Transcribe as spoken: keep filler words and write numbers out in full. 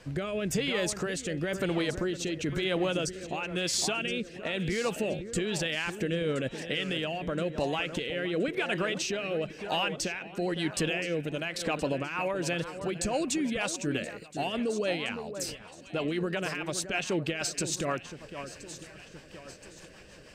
Going to you is Christian Griffin. We appreciate you being with us on this sunny and beautiful Tuesday afternoon in the Auburn-Opelika area. We've got a great show on tap for you today over the next couple of hours, and we told you yesterday on the way out that we were going to have a special guest to start.